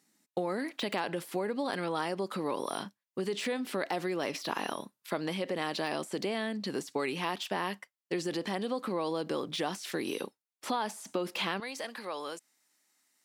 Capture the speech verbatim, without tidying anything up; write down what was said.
Or check out an affordable and reliable Corolla with a trim for every lifestyle. From the hip and agile sedan to the sporty hatchback, there's a dependable Corolla built just for you. Plus, both Camrys and Corollas